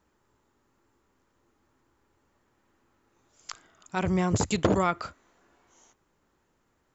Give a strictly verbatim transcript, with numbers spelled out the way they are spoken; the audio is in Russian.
армянский дурак